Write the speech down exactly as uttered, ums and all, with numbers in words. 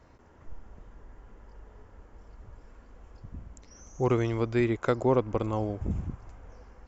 уровень воды река город барнаул